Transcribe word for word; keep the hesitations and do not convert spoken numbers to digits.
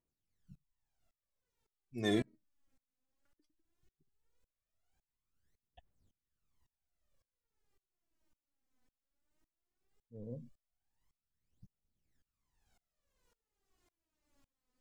Nee. Mhm.